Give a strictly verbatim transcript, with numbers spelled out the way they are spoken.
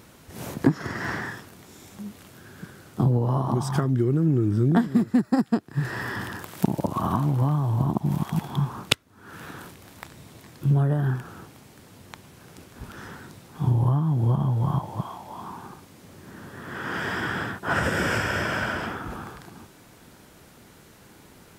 wow. Mas kamyonem nunzun. Wow, wow, wow. Mara. Wow, wow, wow, wow.